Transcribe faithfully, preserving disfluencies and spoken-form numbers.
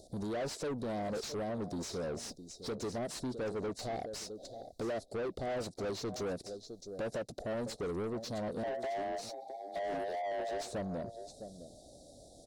When the ice flowed down, it surrounded these hills, yet did not sweep over their tops. It left great piles of glacial drift, both at the points where the river channel enters from them.